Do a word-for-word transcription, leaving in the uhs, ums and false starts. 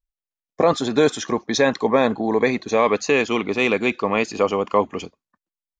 Prantsuse tööstusgruppi Saint-Gobain kuuluv ehituse A B C sulges eile kõik oma Eestis asuvad kauplused.